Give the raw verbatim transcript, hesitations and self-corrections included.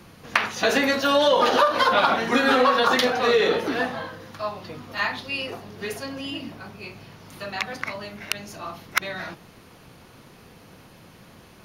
잘생겼죠? 우리 멤버 잘생겼지? Oh, actually, recently, okay, the members call him Prince of Bear.